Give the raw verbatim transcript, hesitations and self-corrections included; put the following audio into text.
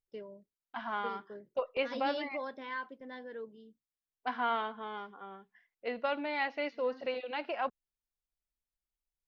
हो। हाँ, बिल्कुल। तो इस हाँ, बार यही मैं, बहुत है, आप इतना करोगी। हाँ हाँ हाँ, इस बार मैं ऐसे ही सोच हाँ। रही हूँ ना कि अब